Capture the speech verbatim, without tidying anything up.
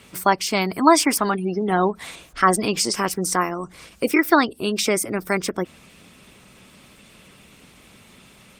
reflection, unless you're someone who you know has an anxious attachment style. If you're feeling anxious in a friendship, like